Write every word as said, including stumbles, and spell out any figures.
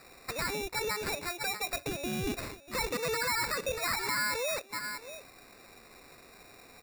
ยันก็ยันให้ทำตัวเศรษฐีใครจะไม่รู้เลยว่าเขาคิดแบบนั้น